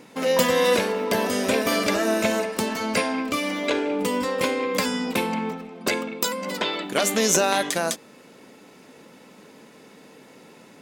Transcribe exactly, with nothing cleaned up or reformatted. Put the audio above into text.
Красный закат.